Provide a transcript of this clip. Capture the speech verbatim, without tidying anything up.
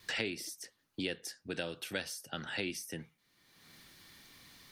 Haste, yet without rest and hasting.